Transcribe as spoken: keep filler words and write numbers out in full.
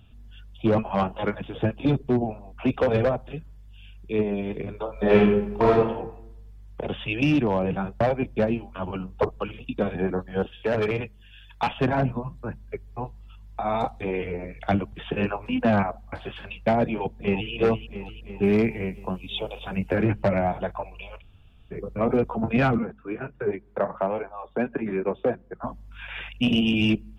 si vamos a avanzar en ese sentido. Tuvo un rico debate eh, en donde puedo percibir o adelantar de que hay una voluntad política desde la universidad de hacer algo respecto a, eh, a lo que se denomina pase sanitario o pedido de eh, condiciones sanitarias para la comunidad. Cuando hablo de comunidad, hablo de estudiantes, de trabajadores no docentes y de docentes, ¿no? Y